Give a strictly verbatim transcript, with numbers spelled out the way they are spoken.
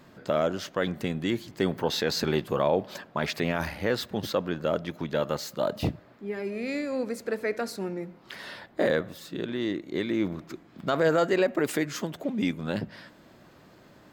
para entender que tem um processo eleitoral, mas tem a responsabilidade de cuidar da cidade. E aí o vice-prefeito assume? É, ele, ele, na verdade ele é prefeito junto comigo, né?